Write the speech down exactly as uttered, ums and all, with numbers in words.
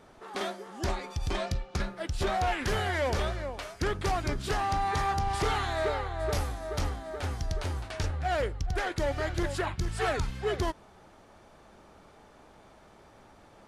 Right foot. Hey, Jay Hill. Here comes the Jay. Hey, they gon' make you jump. Hey, we gon'